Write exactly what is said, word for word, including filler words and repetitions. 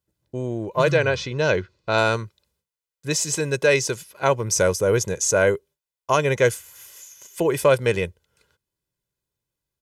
Ooh, I don't actually know. Um, this is in the days of album sales, though, isn't it? So I'm going to go forty-five million.